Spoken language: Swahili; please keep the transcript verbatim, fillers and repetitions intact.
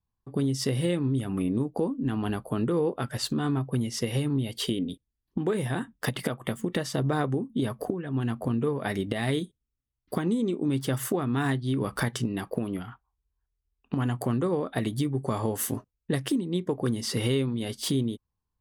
kwenye sehemu ya mwinuko na mwanakondoo akasimama kwenye sehemu ya chini. Mbweha katika kutafuta sababu ya kula mwanakondoo alidai, "Kwa nini umechafua maji wakati ninakunywa?" Mwanakondoo alijibu kwa hofu, "Lakini nipo kwenye sehemu ya chini."